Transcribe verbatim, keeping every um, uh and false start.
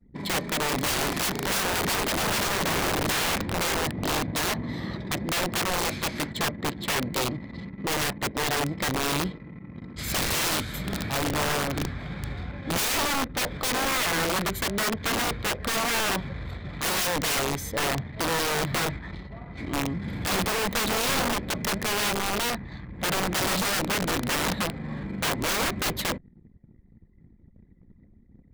coklat at bago kami nagpa-picture-picture din, malapit na rin kami sa gate. Ayun. Yan po ko na. Ibig sabihin tuloy po ko na. Ayun guys. Oh, tingnan ha. Hmm. Ang ganito rin. Pagkagawa mo na. Parang balahaba, diba? Pag mga picture